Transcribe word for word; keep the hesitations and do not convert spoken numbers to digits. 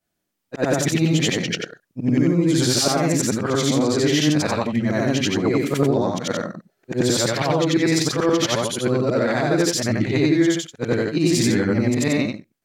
That's a game changer. Moon uses science and personalization to help you manage your weight for the long term. This psychology-based approach helps build better habits and behaviors that are easier to maintain.